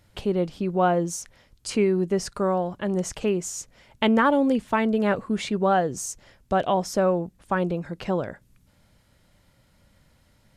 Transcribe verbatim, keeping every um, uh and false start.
dedicated he was to this girl and this case, and not only finding out who she was, but also finding her killer.